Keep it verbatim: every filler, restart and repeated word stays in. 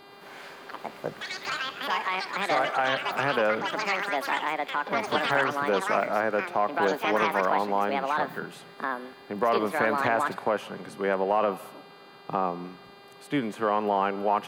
But So I, I, I, had so a, I, I had a, preparing for this, I, I had a talk with one of our online this, I, I had a talk with one of our online instructors. Of, um, he brought up a fantastic question because we have a lot of um, students who are online watching